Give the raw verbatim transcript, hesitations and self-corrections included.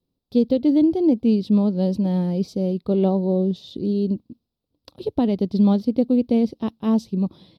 Και τότε δεν ήταν της μόδας να είσαι οικολόγος ή όχι απαραίτητα της μόδας, γιατί ακούγεται άσχημο.